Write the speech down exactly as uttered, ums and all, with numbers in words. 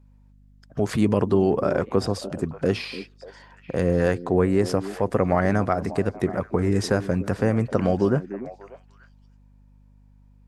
وفي برضو آه، قصص بتبقاش آه، كويسة في فترة معينة، بعد كده بتبقى كويسة. فانت فاهم انت الموضوع ده.